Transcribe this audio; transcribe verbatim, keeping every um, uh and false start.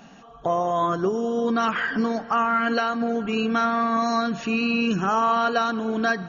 قالوا نحن أعلم بمن فيها لننجينه